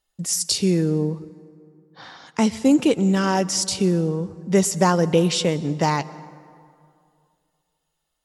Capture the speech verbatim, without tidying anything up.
It's to, I think it nods to this validation that